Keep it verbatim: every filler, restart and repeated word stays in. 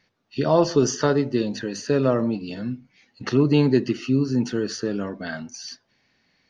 He also studied the interstellar medium, including the diffuse interstellar bands.